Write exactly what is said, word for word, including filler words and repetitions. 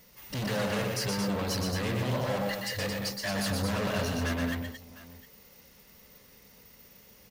Director was a naval architect as well as a manager.